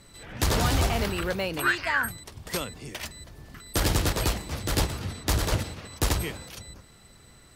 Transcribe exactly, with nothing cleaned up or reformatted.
One enemy remaining. Three down. Gun here. Here.